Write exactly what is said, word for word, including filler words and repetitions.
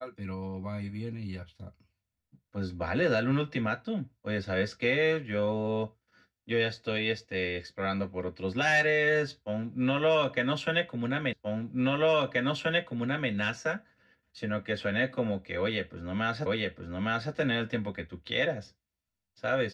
pero va y viene y ya está. Pues vale, dale un ultimátum. Oye, ¿sabes qué? Yo, yo ya estoy este, explorando por otros lares. Pon- no lo que no suene como una ame- pon- no lo que no suene como una amenaza, sino que suene como que, oye, pues no me vas a, oye, pues no me vas a tener el tiempo que tú quieras, ¿sabes?